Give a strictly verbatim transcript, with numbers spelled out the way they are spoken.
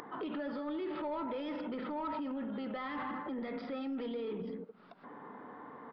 It was only four days before he would be back in that same village.